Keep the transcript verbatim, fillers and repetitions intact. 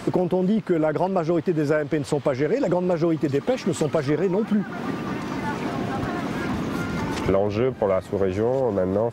Quand on dit que la grande majorité des A M P ne sont pas gérés, la grande majorité des pêches ne sont pas gérées non plus. L'enjeu pour la sous-région maintenant,